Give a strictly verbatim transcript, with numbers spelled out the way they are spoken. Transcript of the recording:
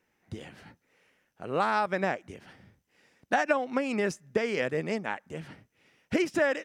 Alive and active. That don't mean it's dead and inactive. He said